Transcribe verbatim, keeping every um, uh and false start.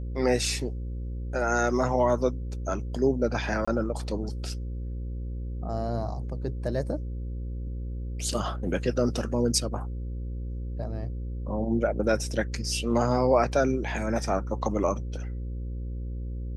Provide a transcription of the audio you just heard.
ماشي. آه ما هو عدد القلوب لدى حيوان الأخطبوط؟ آه أعتقد ثلاثة. صح، يبقى كده أنت أربعة من سبعة. تمام. أو لا، بدأت تركز. ما هو أتقل الحيوانات على كوكب الأرض؟